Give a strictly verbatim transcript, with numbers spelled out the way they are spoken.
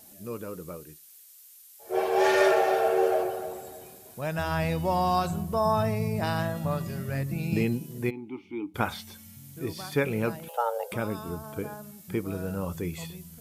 No doubt about it. When I was a boy, I was ready. The, the industrial past has certainly helped the character of people of the North East.